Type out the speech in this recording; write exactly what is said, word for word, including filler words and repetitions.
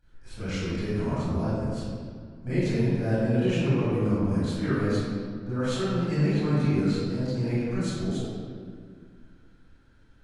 especially taken on to Leibniz, maintained that in addition to what we know by experience, there are certain innate ideas and innate principles